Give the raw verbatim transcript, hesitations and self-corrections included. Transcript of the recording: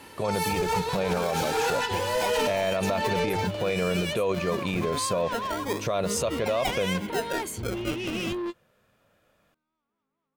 going to be the complainer on my trip. And I'm not going to be a complainer in the dojo either, so I'm trying to suck it up and